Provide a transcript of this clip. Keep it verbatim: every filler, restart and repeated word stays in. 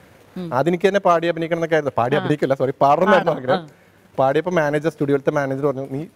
ആദ്യം എനിക്ക് തന്നെ പാടി അഭിനയിക്കണം എന്നൊക്കെ ആയിരുന്നു. പാടി അഭിനയിക്കില്ല, സോറി, പാടണമെന്നായിരുന്നു ആഗ്രഹം. പാടിയപ്പോൾ മാനേജർ, സ്റ്റുഡിയോയിലത്തെ മാനേജർ പറഞ്ഞു, നീ